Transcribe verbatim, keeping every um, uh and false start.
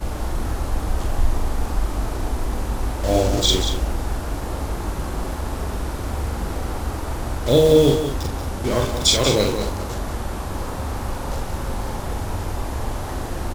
어, 그치, 그치. 어, 야, 그치, 알아봐야 돼.